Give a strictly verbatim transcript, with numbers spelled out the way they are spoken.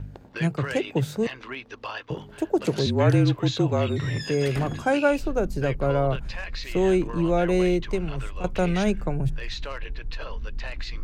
なんか結構そうちょこちょこ言われることがあるので、まあ、海外育ちだからそう言われても仕方ないかもしれない。